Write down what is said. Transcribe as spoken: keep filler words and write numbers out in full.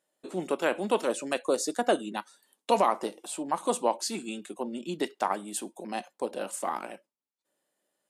due punto tre punto tre su macOS Catalina. Trovate su Marcosbox il link con i dettagli su come poter fare.